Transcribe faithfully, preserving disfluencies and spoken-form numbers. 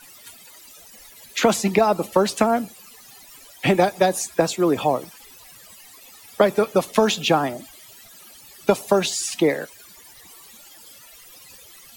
Trusting God the first time, and that, that's that's really hard. Right? The, the first giant, the first scare.